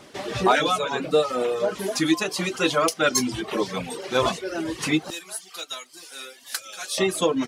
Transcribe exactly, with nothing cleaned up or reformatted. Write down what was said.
Hayvan Balon'da e, tweet'e tweet'le cevap verdiğimiz bir program oldu. Devam. Tweetlerimiz bu kadardı. E, birkaç şey sormak